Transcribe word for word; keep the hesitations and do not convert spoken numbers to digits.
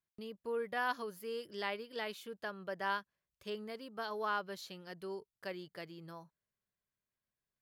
ꯃꯅꯤꯄꯨꯔꯗ ꯍꯧꯖꯤꯛ ꯂꯥꯏꯔꯤꯛ ꯂꯥꯏꯁꯨ ꯇꯝꯕꯗ ꯊꯦꯡꯅꯔꯤꯕ ꯑꯋꯥꯕꯁꯤꯡ ꯑꯗꯨ ꯀꯔꯤ ꯀꯔꯤꯅꯣ?